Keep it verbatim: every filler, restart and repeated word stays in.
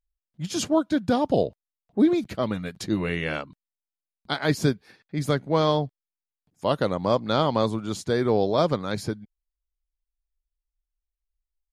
You just worked a double. What do you mean come in at two a.m.? I, I said, he's like, well, fuck it, I'm up now. I might as well just stay till eleven. And I said,